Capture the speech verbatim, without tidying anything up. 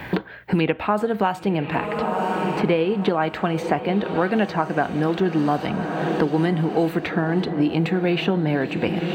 who made a positive, lasting impact. Today, July twenty-second, we're going to talk about Mildred Loving, the woman who overturned the interracial marriage ban.